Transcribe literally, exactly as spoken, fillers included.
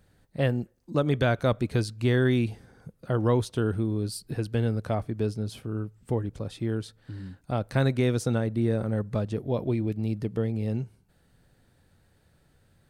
And let me back up, because Gary, our roaster, who is, has been in the coffee business for forty plus years, mm-hmm. uh, kind of gave us an idea on our budget, what we would need to bring in.